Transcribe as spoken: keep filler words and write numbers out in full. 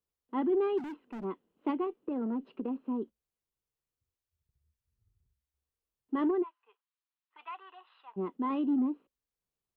危ないですから下がってお待ちください。まもなく下り列車が参ります。